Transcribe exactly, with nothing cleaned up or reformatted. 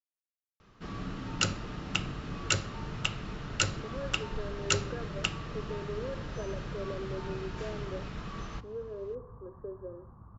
Museveni